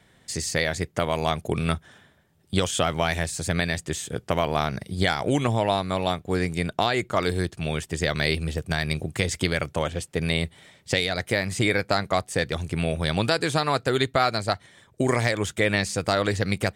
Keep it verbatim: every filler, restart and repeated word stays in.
Siis se ja sitten tavallaan kun jossain vaiheessa se menestys tavallaan jää unholaan, me ollaan kuitenkin aika lyhytmuistisia me ihmiset näin niin kuin keskivertoisesti, niin sen jälkeen siirretään katseet johonkin muuhun. Ja mun täytyy sanoa, että ylipäätänsä urheiluskenessä tai oli se mikä